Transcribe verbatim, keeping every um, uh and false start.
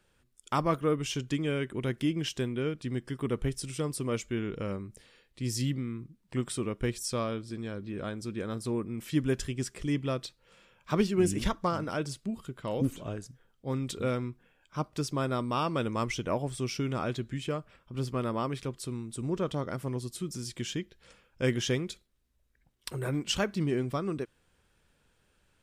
abergläubische Dinge oder Gegenstände, die mit Glück oder Pech zu tun haben, zum Beispiel ähm, die sieben Glücks- oder Pechzahl sind ja die einen so, die anderen so, ein vierblättriges Kleeblatt. Habe ich übrigens, mhm. ich habe mal ein altes Buch gekauft. Hufeisen. Und ähm, hab das meiner Mom, meine Mom steht auch auf so schöne alte Bücher, hab das meiner Mom, ich glaube, zum, zum Muttertag einfach noch so zusätzlich geschickt, äh, geschenkt. Und dann schreibt die mir irgendwann und